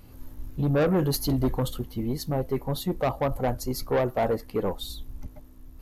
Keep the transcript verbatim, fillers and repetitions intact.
L'immeuble de style déconstructivisme a été conçu par Juan Francisco Álvarez Quirós.